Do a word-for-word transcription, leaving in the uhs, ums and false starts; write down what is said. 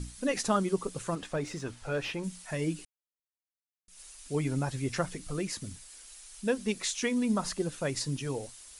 The next time you look at the front faces of Pershing, Haig, or even that of your traffic policeman, note the extremely muscular face and jaw,